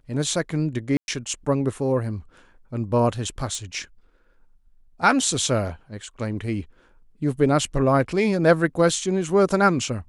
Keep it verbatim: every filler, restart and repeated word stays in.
In a second De Guiche had sprung before him, and barred his passage. "Answer, sir!" exclaimed he. "You've been asked politely, and every question is worth an answer."